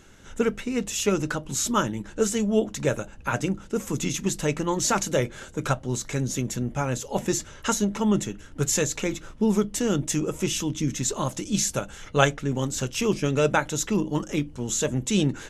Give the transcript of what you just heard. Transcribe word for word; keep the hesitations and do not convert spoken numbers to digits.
that appeared to show the couple smiling as they walked together, adding the footage was taken on Saturday. The couple's Kensington Palace office hasn't commented, but says Kate will return to official duties after Easter, likely once her children go back to school on April seventeenth.